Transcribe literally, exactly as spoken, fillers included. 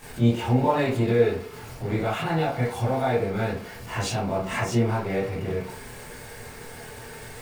이 경건의 길을 우리가 하나님 앞에 걸어가야 되면 다시 한번 다짐하게 되기를